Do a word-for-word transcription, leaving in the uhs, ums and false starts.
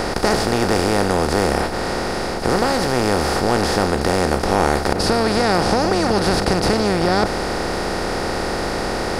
That's neither here nor there. It reminds me of one summer day in the park. So yeah, homie will just continue yap.